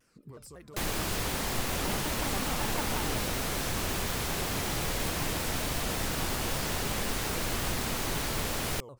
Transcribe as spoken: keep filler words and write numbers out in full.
Website.